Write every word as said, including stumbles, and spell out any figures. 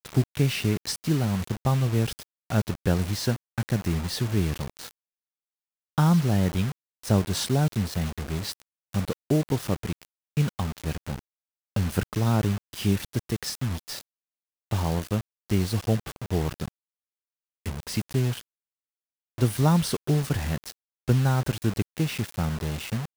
hoe Keshe stilaan verbannen werd uit de Belgische academische wereld. Aanleiding zou de sluiting zijn geweest van de Opel-fabriek in Antwerpen. Een verklaring geeft de tekst niet, behalve deze hompwoorden. En ik citeer: de Vlaamse overheid benaderde de Keshe Foundation